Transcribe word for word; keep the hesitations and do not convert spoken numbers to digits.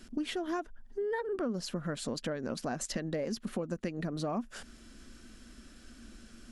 We shall have numberless rehearsals during those last ten days before the thing comes off.